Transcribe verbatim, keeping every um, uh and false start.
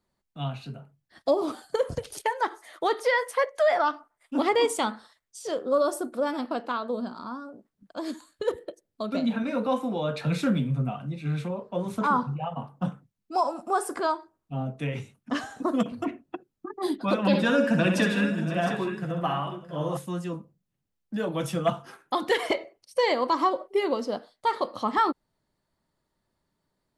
啊，是的。哦，天呐，我居然猜对了！我还在想是俄罗斯不在那块大陆上啊。不，你 OK。还没有告诉我城市名字呢，你只是说俄罗斯是国啊，家嘛？莫莫斯科。啊，对。我我觉得可能确实你应该会可能把俄罗斯就略过去了。哦，对对，我把它略过去了，但好好像